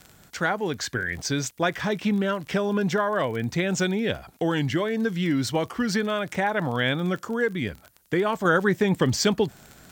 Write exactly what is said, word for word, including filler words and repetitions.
Travel experiences like hiking Mount Kilimanjaro in Tanzania or enjoying the views while cruising on a catamaran in the Caribbean. They offer everything from simple